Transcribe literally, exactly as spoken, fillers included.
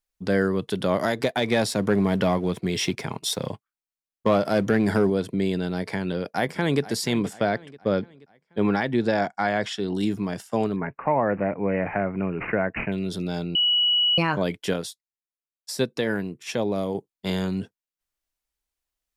there with the dog. I, I guess I bring my dog with me. She counts, so. But I bring her with me, and then I kind of I kind of get the same effect. But and when I do that, I actually leave my phone in my car. That way, I have no distractions, and then yeah, like just sit there and chill out. And